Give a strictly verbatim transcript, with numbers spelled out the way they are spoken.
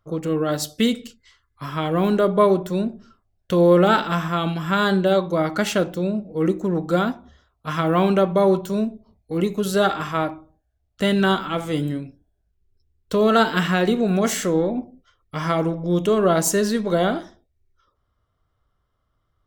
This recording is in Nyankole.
Oruguuto rwa sipiki aha rawundabawutu toora aha muhanda gwa kashatu orikuruga aha rawundabawutu orikuza aha Tena Avenue. Toora ahari bumosho aha ruguuto rwa sezibwa